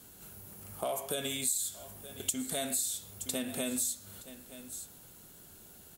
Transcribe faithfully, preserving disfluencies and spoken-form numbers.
half pennies, two pence, ten pence,